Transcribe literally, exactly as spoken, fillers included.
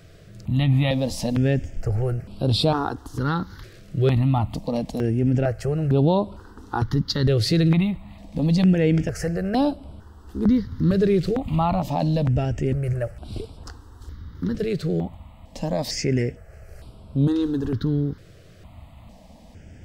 ለእግዚአብሔር ሰንበት ትሁን እርሻ አትዝራ ወይንም አትቆረጥ የምድራቸውንም ገቦ አትጨደው ሲል እንግዲህ በመጀመሪያ የሚጠቅስልና እንግዲህ ምድሪቱ ማረፍ አለባት የሚል ነው ምድሪቱ ተረፍ ሲል ምን ምድሪቱ